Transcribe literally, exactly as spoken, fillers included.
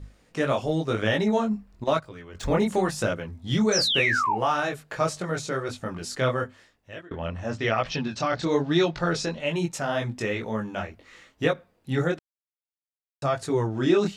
Get a hold of anyone? Luckily, with twenty-four seven U S based live customer service from Discover, everyone has the option to talk to a real person anytime, day or night. Yep, you heard that. Talk to a real